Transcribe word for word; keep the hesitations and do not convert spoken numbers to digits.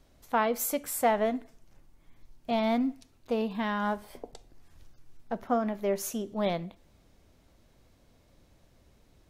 five, six, seven, and they have a pawn of their seat wind.